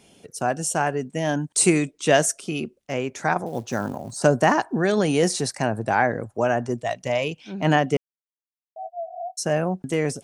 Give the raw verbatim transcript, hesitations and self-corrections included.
So I decided then to just keep a travel journal. So that really is just kind of a diary of what I did that day, and Mhm. I did so there's